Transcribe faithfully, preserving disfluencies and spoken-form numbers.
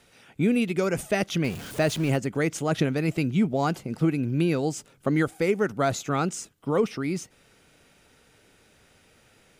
You need to go to Fetch Me. Fetch Me has a great selection of anything you want, including meals from your favorite restaurants, groceries,